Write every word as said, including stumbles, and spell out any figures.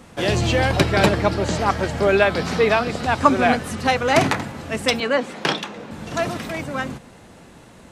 Yes, Chair. Okay, and a couple of snappers for eleven. Steve, how many snappers are there? Compliments to table eight. They send you this. Table three's away.